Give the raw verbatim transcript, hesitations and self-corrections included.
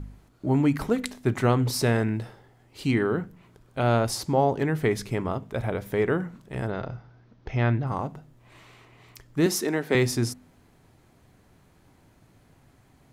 When we clicked the drum send here, a small interface came up that had a fader and a pan knob. This interface is